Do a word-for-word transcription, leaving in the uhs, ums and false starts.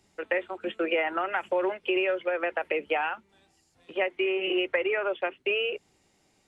εορτές των Χριστουγέννων αφορούν κυρίως βέβαια τα παιδιά, γιατί η περίοδος αυτή